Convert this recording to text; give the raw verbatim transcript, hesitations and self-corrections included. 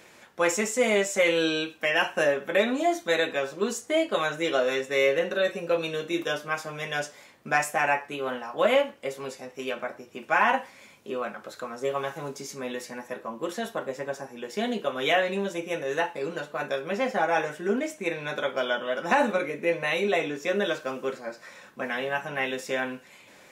Pues ese es el pedazo de premio, espero que os guste. Como os digo, desde dentro de cinco minutitos más o menos va a estar activo en la web, es muy sencillo participar. Y bueno, pues como os digo, me hace muchísima ilusión hacer concursos porque sé que os hace ilusión y como ya venimos diciendo desde hace unos cuantos meses, ahora los lunes tienen otro color, ¿verdad? Porque tienen ahí la ilusión de los concursos. Bueno, a mí me hace una ilusión